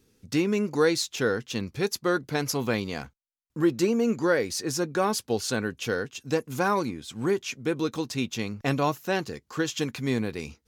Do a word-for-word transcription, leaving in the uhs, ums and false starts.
Redeeming Grace Church in Pittsburgh, Pennsylvania. Redeeming Grace is a gospel-centered church that values rich biblical teaching and authentic Christian community.